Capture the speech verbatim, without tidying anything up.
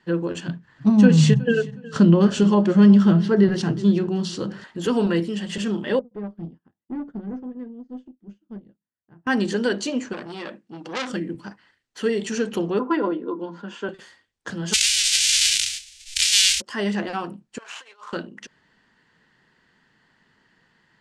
的过程。就其实很多时候，比如说你很奋力的想进一个公司，你最后没进成，其实没有必要很遗憾，因为可能就说明那个公司是不适合你的。哪怕你真的进去了，你也不会很愉快。所以就是总归会有一个公司是，可能是他也想要你，就是一个很。